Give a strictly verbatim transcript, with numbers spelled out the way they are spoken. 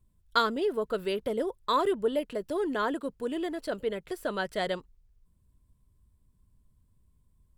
ఆమె ఒక వేటలో ఆరు బుల్లెట్లతో నాలుగు పులులను చంపినట్లు సమాచారం.